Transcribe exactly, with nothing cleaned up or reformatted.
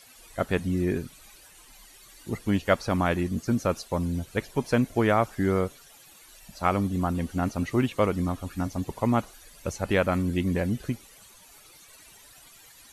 gab ja die, ursprünglich gab es ja mal den Zinssatz von sechs Prozent pro Jahr für Zahlungen, die man dem Finanzamt schuldig war oder die man vom Finanzamt bekommen hat. Das hat ja dann wegen der Niedrig